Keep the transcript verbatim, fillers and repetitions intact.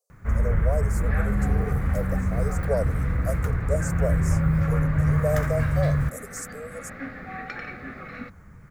And a wide assortment of jewelry of the highest quality at the best price. Go to Blue Nile dot com and experience